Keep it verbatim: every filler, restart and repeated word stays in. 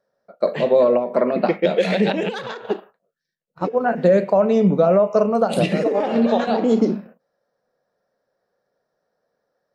Apa lokerno tak dapat. Aku nak dekoni buka lokerno tak dapat.